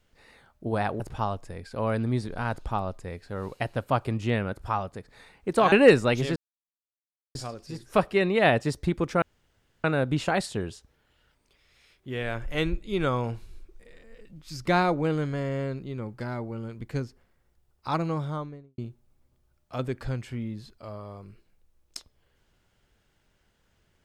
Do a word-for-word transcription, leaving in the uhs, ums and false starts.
Well, it's politics, or in the music, ah, it's politics, or at the fucking gym, it's politics. It's all it is. Like gym. It's just, just fucking yeah. It's just people trying, trying to be shysters. Yeah, and you know, just God willing, man. You know, God willing, because I don't know how many other countries um,